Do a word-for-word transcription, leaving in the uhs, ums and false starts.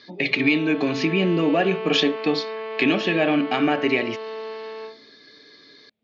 escribiendo y concibiendo varios proyectos que no llegaron a materializar.